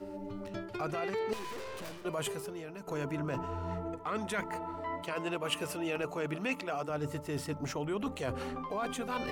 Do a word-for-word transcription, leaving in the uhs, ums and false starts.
Adalet neydi? Kendini başkasının yerine koyabilme. Ancak kendini başkasının yerine koyabilmekle adaleti tesis etmiş oluyorduk ya. O açıdan